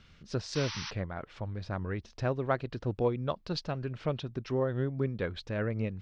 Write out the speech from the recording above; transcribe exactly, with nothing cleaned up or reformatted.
As a servant came out from Miss Amory to tell the ragged little boy not to stand in front of the drawing-room window staring in.